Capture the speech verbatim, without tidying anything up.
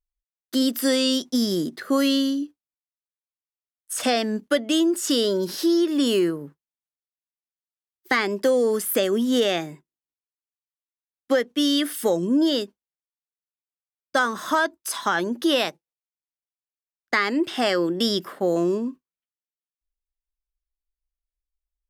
脊椎易推，情不忍前溪流。反倒小言，不必逢日，當喝慘結，單瓢離孔。